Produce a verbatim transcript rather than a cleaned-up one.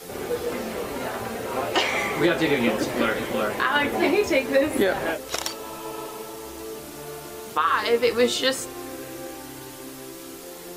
We have to take it again. It's blurry, blurry. Alex, can you take this? Yeah. Five, it was just